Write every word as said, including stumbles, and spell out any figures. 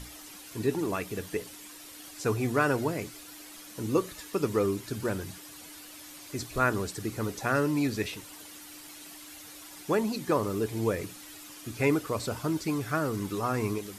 and didn't like it a bit, so he ran away and looked for the road to Bremen. His plan was to become a town musician. When he'd gone a little way, he came across a hunting hound lying in the